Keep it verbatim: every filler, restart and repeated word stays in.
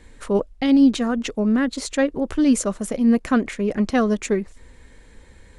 for any judge or magistrate or police officer in the country and tell the truth.